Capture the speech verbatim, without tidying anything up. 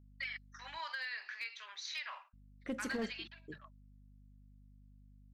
네, 부모는 그게 좀 싫어. 그치, 받아들이기 힘들어.